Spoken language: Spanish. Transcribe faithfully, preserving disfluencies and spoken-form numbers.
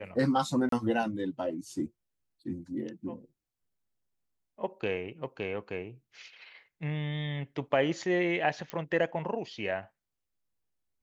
No. Es más o menos grande el país, sí. sí, sí oh, ok, ok, ok. Mm, ¿tu país eh, hace frontera con Rusia?